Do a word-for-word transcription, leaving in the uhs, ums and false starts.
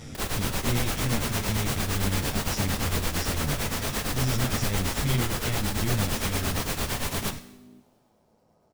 A cannot take an A category at the same time in the same way. This is not saying fear and do not fear.